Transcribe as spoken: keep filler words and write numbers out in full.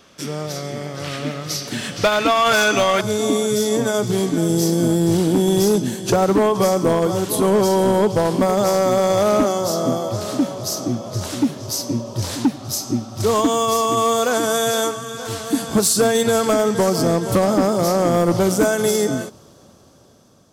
بلا الهی نبینی کرب و بلای تو با من داره حسین من بازم پر بزنید